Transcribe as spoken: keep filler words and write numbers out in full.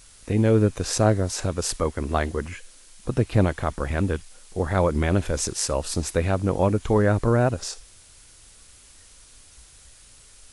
They know that the Sagas have a spoken language, but they cannot comprehend it, or how it manifests itself, since they have no auditory apparatus.